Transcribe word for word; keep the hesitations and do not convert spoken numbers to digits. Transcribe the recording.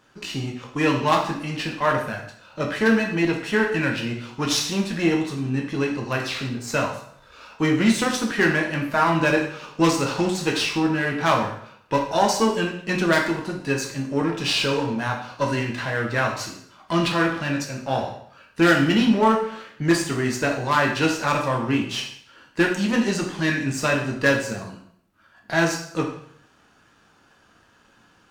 Key, we unlocked an ancient artifact, a pyramid made of pure energy which seemed to be able to manipulate the light stream itself. We researched the pyramid and found that it was the host of extraordinary power, but also in interacted with the disk in order to show a map of the entire galaxy, uncharted planets and all. There are many more mysteries that lie just out of our reach. There even is a planet inside of the Dead Zone. As a